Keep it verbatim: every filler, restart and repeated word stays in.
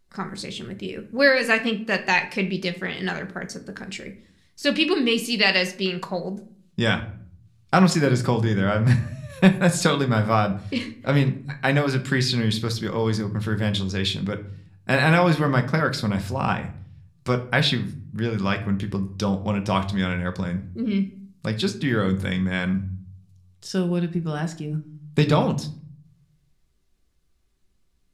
conversation with you. Whereas I think that that could be different in other parts of the country. So people may see that as being cold. Yeah. I don't see that as cold either. I'm that's totally my vibe. I mean, I know as a priest, you know, you're supposed to be always open for evangelization, but and, and I always wear my clerics when I fly. But I actually really like when people don't want to talk to me on an airplane. Mm-hmm. Like, just do your own thing, man. So what do people ask you? They don't.